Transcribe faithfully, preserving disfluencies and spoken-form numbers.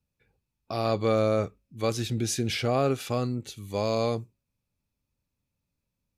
Aber was ich ein bisschen schade fand, war,